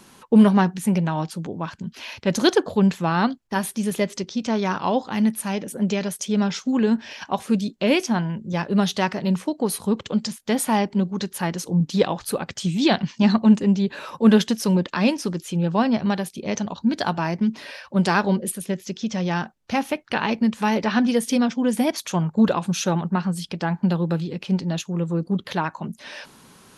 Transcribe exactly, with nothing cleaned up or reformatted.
um nochmal ein bisschen genauer zu beobachten. Der dritte Grund war, dass dieses letzte Kita-Jahr auch eine Zeit ist, in der das Thema Schule auch für die Eltern ja immer stärker in den Fokus rückt und es deshalb eine gute Zeit ist, um die auch zu aktivieren, ja, und in die Unterstützung mit einzubeziehen. Wir wollen ja immer, dass die Eltern auch mitarbeiten und darum ist das letzte Kita-Jahr perfekt geeignet, weil da haben die das Thema Schule selbst schon gut auf dem Schirm und machen sich Gedanken darüber, wie ihr Kind in der Schule wohl gut klarkommt.